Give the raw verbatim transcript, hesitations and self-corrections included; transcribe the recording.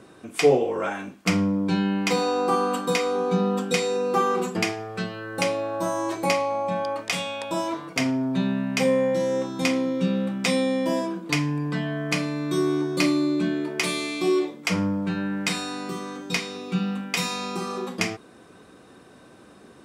four and